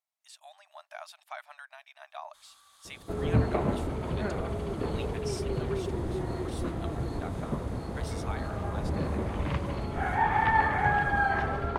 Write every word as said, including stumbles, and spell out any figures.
is only one thousand five hundred ninety-nine dollars. Save three hundred dollars for the limited time only at Sleep Number stores or sleep number dot com. Prices higher on last day.